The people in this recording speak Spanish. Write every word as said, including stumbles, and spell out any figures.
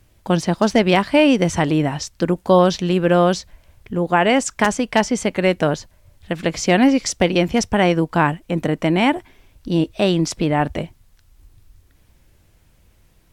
consejos de viaje y de salidas, trucos, libros, lugares casi casi secretos, reflexiones y experiencias para educar, entretener y, e inspirarte.